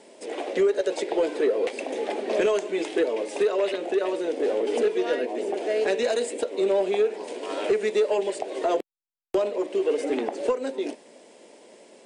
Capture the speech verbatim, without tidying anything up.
You wait at the checkpoint three hours. You know it means three hours. Three hours and three hours and three hours. It's every day like this. And they arrest, you know, here, every day almost uh, one or two Palestinians for nothing.